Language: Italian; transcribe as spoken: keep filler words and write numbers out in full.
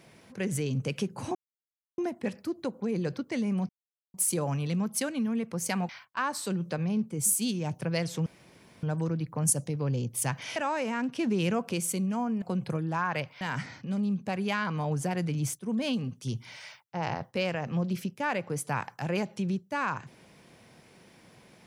presente che come per tutto quello, tutte le emozioni, le emozioni noi le possiamo assolutamente sì attraverso un un lavoro di consapevolezza, però è anche vero che se non controllare, non impariamo a usare degli strumenti eh, per modificare questa reattività